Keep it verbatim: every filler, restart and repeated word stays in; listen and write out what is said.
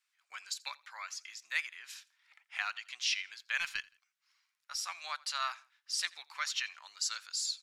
When the spot price is negative, how do consumers benefit? A somewhat uh, simple question on the surface.